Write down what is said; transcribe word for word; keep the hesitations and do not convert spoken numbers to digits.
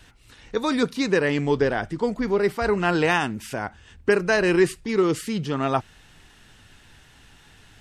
E voglio chiedere ai moderati, con cui vorrei fare un'alleanza per dare respiro e ossigeno alla